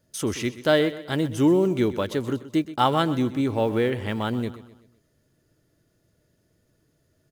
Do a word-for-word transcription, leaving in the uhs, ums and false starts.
सोंशिकतायेक आनी जुळोवन घेवपाचे वृत्तीक आव्हान दिवपी हो वेळ हें मान्य